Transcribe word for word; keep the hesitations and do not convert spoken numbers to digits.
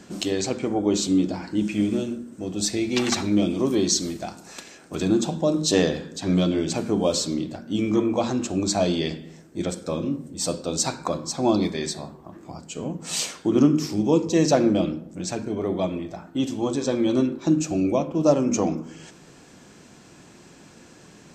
함께 살펴보고 있습니다. 이 비유는 모두 세 개의 장면으로 되어 있습니다. 어제는 첫 번째 장면을 살펴보았습니다. 임금과 한 종 사이에 일었던, 있었던 사건, 상황에 대해서 보았죠. 오늘은 두 번째 장면을 살펴보려고 합니다. 이 두 번째 장면은 한 종과 또 다른 종,